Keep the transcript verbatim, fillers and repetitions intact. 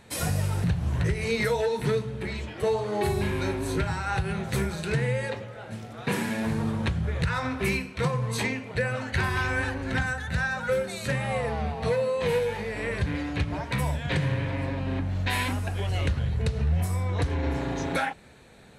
You're the people that try to sleep. I'm equal children I've not ever seen. Oh yeah. Back